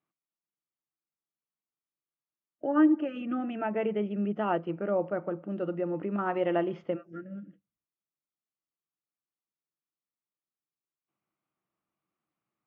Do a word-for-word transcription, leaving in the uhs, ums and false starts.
O anche i nomi magari degli invitati, però poi a quel punto dobbiamo prima avere la lista in mano.